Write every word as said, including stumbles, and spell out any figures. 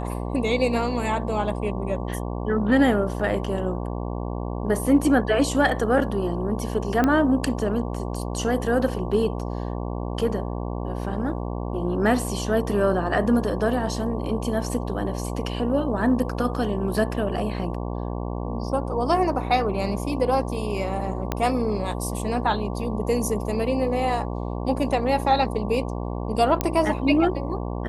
ادعي لي ان هم يعدوا على خير بجد. ربنا يوفقك يا رب. بس انتي ما تضيعيش وقت برضو يعني، وانتي في الجامعة ممكن تعملي ت- شوية رياضة في البيت كده، فاهمة؟ يعني مارسي شوية رياضة على قد ما تقدري، عشان انتي نفسك تبقى نفسيتك حلوة وعندك طاقة للمذاكرة ولا أي حاجة. بالظبط والله انا بحاول يعني. في دلوقتي آه، كم سيشنات على اليوتيوب بتنزل تمارين اللي هي ممكن تعمليها فعلا في البيت. جربت كذا حاجة ايوه، منها.